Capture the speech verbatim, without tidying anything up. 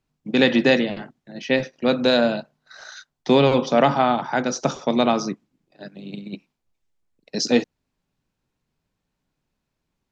بلا جدال يعني. انا شايف الواد ده طوله بصراحة حاجة استغفر الله العظيم يعني.